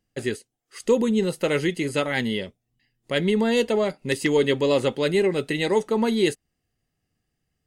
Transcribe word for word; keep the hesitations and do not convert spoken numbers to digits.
чтобы не насторожить их заранее. Помимо этого, на сегодня была запланирована тренировка моей